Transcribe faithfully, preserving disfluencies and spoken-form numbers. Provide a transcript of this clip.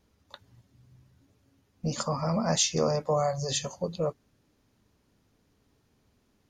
می خواهم اشیاء با ارزش خود را